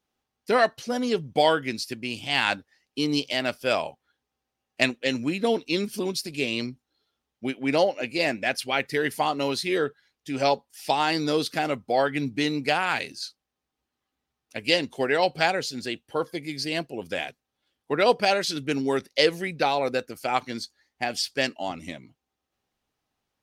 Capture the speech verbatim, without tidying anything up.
There are plenty of bargains to be had in the N F L. And, and we don't influence the game. We, we don't, again, that's why Terry Fontenot is here to help find those kind of bargain bin guys. Again, Cordero Patterson's a perfect example of that. Cordero Patterson's been worth every dollar that the Falcons have spent on him.